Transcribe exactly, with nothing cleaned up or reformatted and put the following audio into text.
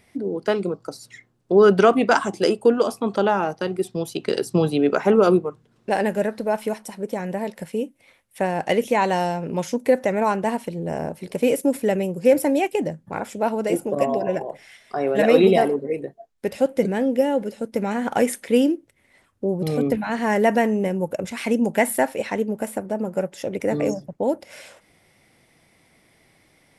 وتلج متكسر، واضربي بقى هتلاقيه كله اصلا طالع تلج سموسي كده، سموزي بيبقى حلو قوي برضه. لا انا جربت بقى في واحده صاحبتي عندها الكافيه، فقالت لي على مشروب كده بتعمله عندها في ال- في الكافيه اسمه فلامينجو، هي مسمياه كده معرفش بقى هو ده اسمه بجد ولا لا. اوبا. ايوه، لا قولي فلامينجو لي عليه، ده ده ايه ده؟ بتحط مانجا وبتحط معاها ايس كريم وبتحط امم. معاها لبن مك... مش عارفة حليب مكثف، ايه حليب مكثف ده ما جربتوش قبل كده في اي امم. وصفات.